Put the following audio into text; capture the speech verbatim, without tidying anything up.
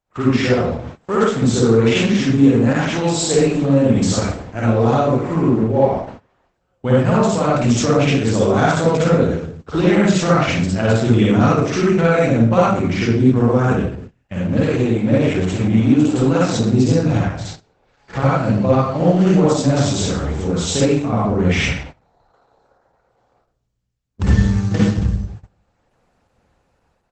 Crucial. First consideration should be a natural, safe landing site and allow the crew to walk. When hellspot construction is the last alternative, clear instructions as to the amount of tree cutting and bucking should be provided, and mitigating measures can be used to lessen these impacts. Cut and buck only what's necessary for a safe operation.